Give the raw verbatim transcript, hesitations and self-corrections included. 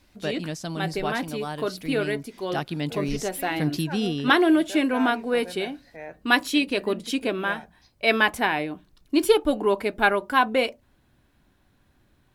But, you know, someone who's watching a lot of streaming documentaries from T V. Mano no chenro mag weche, ma chike kod chike ma e matayo. Nitie pogruok e paro ka be